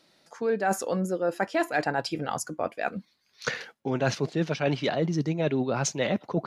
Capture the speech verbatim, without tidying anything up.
Cool, dass unsere Verkehrsalternativen ausgebaut werden. Und das funktioniert wahrscheinlich wie all diese Dinger. Du hast eine App, guckst